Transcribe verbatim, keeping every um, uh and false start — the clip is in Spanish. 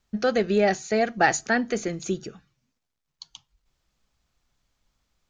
Debía ser bastante sencillo.